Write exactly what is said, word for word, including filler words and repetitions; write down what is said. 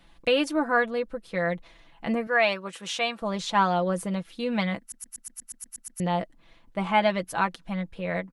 Spades were hurriedly procured, and the grave, which was shamefully shallow, was in a few minutes that the head of its occupant appeared.